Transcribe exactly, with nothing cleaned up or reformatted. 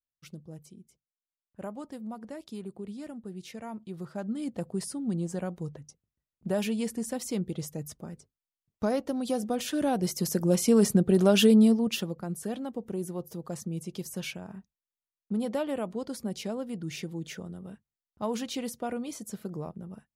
нужно платить. Работая в Макдаке или курьером по вечерам и в выходные, такой суммы не заработать. Даже если совсем перестать спать. Поэтому я с большой радостью согласилась на предложение лучшего концерна по производству косметики в США. Мне дали работу сначала ведущего ученого, а уже через пару месяцев и главного.